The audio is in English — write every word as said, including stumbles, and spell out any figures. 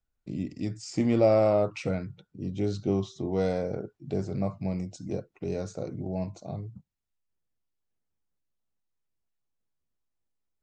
It's similar trend. It just goes to where there's enough money to get players that you want, and